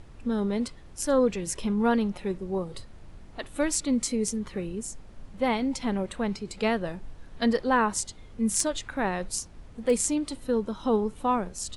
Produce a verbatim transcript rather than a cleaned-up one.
moment, soldiers came running through the wood, at first in twos and threes, then ten or twenty together, and at last in such crowds that they seemed to fill the whole forest.